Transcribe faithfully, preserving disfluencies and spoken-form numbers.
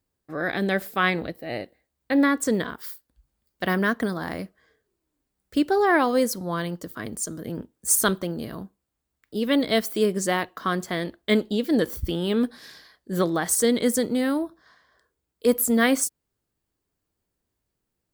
and they're fine with it. And that's enough. But I'm not going to lie. People are always wanting to find something, something new. Even if the exact content and even the theme, the lesson isn't new, it's nice